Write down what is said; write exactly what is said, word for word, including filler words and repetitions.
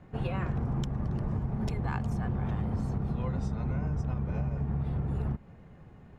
Yeah. Look at that sunrise. Florida sunrise, not bad. Yeah.